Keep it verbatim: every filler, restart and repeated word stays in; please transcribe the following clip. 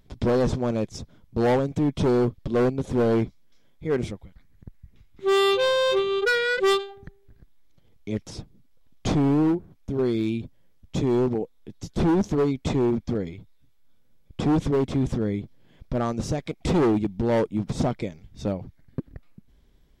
to play us when it's blowing through two, blowing to three. Here it is real quick. It's two, three, two, well, it's two, three, two, three. Two, three, two, three. But on the second two, you blow, you suck in, so...